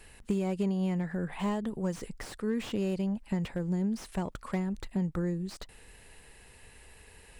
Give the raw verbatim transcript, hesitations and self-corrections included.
The agony in her head was excruciating, and her limbs felt cramped and bruised.